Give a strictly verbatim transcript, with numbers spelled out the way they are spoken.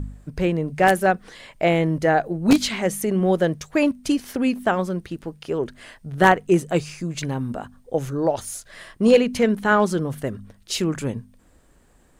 campaign in Gaza, and uh, which has seen more than twenty-three thousand people killed. That is a huge number of loss. Nearly ten thousand of them children.